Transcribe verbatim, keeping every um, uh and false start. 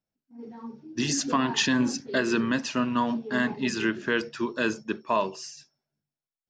This functions as a metronome and is referred to as the pulse.